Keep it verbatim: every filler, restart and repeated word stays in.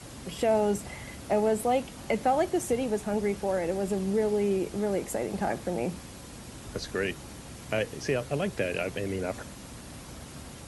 shows. It was like, it felt like the city was hungry for it. It was a really, really exciting time for me. That's great. I see. I, I like that. I, I mean, I've